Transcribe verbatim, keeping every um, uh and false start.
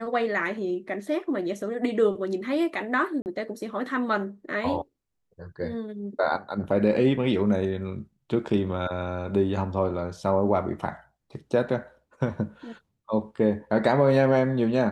quay lại thì cảnh sát mà giả sử đi đường và nhìn thấy cái cảnh đó thì người ta cũng sẽ hỏi thăm mình đấy. Ồ, ok. Ừ. Và anh, anh phải để ý mấy cái vụ này trước khi mà đi, không thôi là sau ở qua bị phạt chắc chết á. Ok. À, cảm ơn em em nhiều nha.